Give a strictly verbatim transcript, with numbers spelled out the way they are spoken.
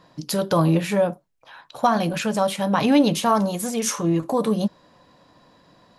就等于是换了一个社交圈吧，因为你知道你自己处于过度影。